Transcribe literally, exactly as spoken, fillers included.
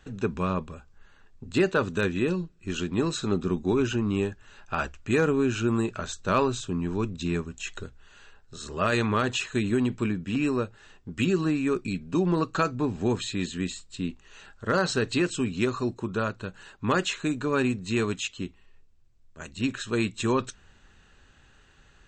да баба. Дед овдовел и женился на другой жене, а от первой жены осталась у него девочка. Злая мачеха ее не полюбила, била ее и думала, как бы вовсе извести. Раз отец уехал куда-то, мачеха и говорит девочке: «Поди к своей тетке».